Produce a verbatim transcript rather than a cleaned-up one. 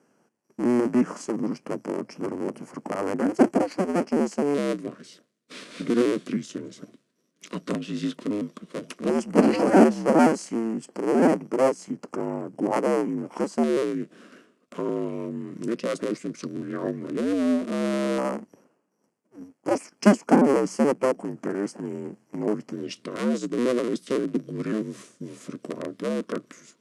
Не бих се връщал повече да работя в рекламна агенция, точно вече не съм на двайсет. Дори на трийсет не съм. А там се изисква какво? Да спориш да здраве си, според добре си, така глада и нахъсан и... Не че аз нещо им се голям, нали? Просто често казвам да са толкова интересни новите неща, за да ме наистина да горя в рекламата, както